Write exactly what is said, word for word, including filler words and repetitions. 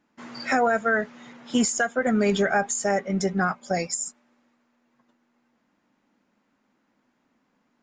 However, he suffered a major upset and did not place.